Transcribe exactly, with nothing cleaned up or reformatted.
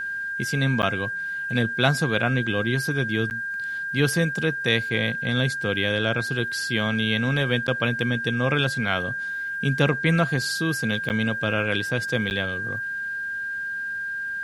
Y sin embargo, en el plan soberano y glorioso de Dios, Dios se entreteje en la historia de la resurrección y en un evento aparentemente no relacionado, interrumpiendo a Jesús en el camino para realizar este milagro.